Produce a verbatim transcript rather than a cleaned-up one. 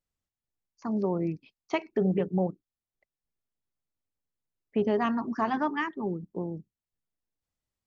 xong rồi check từng việc một, vì thời gian nó cũng khá là gấp gáp rồi. Ừ.